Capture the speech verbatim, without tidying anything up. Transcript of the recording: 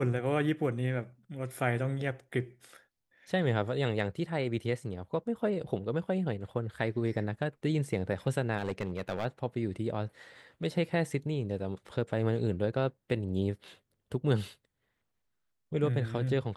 ญี่ปุ่นเลยเพราะว่าญี่ปุ่นนี่แบบรถไฟต้องเงียบกริบใช่ไหมครับอย่างอย่างที่ไทย บี ที เอส อสอย่างเงี้ยก็ไม่ค่อยผมก็ไม่ค่อยเห็นคนใครคุยกันนะก็ได้ยินเสียงแต่โฆษณาอะไรกันอย่างเงี้ยแต่ว่าพอไปอยู่ที่ออสไม่ใช่แค่ซิดนีย์แต่แต่เคยไปเมืองอื่นด้วยก็เป็นอย่างนี้ทุกเมืองไม่รู้อืว่าเป็น culture ขอมง